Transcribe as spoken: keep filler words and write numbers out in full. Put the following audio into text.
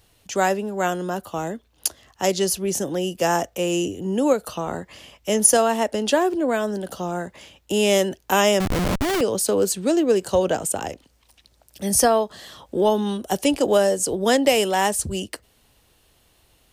driving around in my car. I just recently got a newer car, and so I had been driving around in the car, and I am in Ohio, so it's really, really cold outside. And so, um, I think it was one day last week,